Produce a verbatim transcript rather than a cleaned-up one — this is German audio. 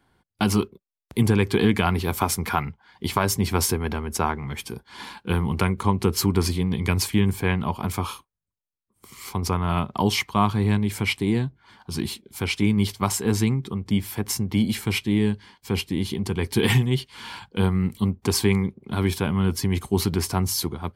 also intellektuell gar nicht erfassen kann. Ich weiß nicht, was der mir damit sagen möchte. Ähm, und dann kommt dazu, dass ich ihn in ganz vielen Fällen auch einfach von seiner Aussprache her nicht verstehe. Also ich verstehe nicht, was er singt, und die Fetzen, die ich verstehe, verstehe ich intellektuell nicht. Ähm, und deswegen habe ich da immer eine ziemlich große Distanz zu gehabt.